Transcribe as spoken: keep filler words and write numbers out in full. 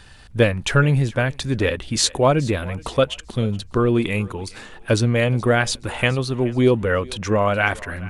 Then, turning his back to the dead, he squatted down and clutched Clune's burly ankles as a man grasps the handles of a wheelbarrow to draw it after him.